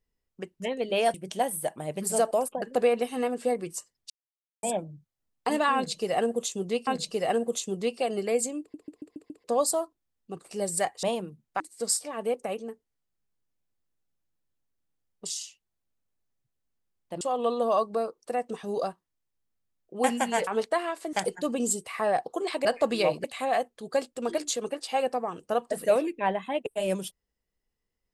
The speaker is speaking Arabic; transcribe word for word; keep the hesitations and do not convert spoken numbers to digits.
بت... تمام، اللي هي مش بتلزق، ما هي بيتزا بالظبط، الطاسه ده دي. الطبيعي اللي احنا نعمل فيها البيتزا. تمام. انا بقى عملتش امم. كده، انا ما كنتش مدركه كده انا ما كنتش مدركه ان لازم طاسه ما بتتلزقش تمام. بعد التفصيله العاديه بتاعتنا. مش ما تمام. شاء الله الله اكبر طلعت محروقه. واللي عملتها عارفه انت التوبنجز اتحرق، كل حاجه، ده الطبيعي، ده اتحرقت، وكلت ما كلتش ما كلتش حاجه طبعا، طلبت في بس اقول الاخر. لك على حاجه، هي مش